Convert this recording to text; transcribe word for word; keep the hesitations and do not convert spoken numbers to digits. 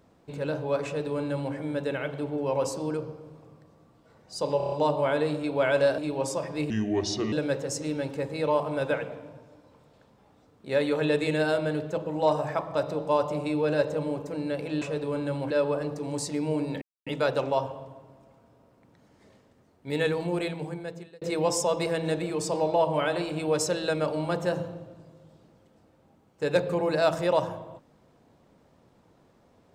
له وأشهد أن محمدًا عبده ورسوله صلى الله عليه وعلى آله وصحبه وسلم تسليمًا كثيرا. أما بعد، يا أيها الذين آمنوا اتقوا الله حق تقاته ولا تموتن إلا أشهد أن محمدًا وأنتم مسلمون. عباد الله، من الأمور المهمة التي وصى بها النبي صلى الله عليه وسلم أمته تذكر الآخرة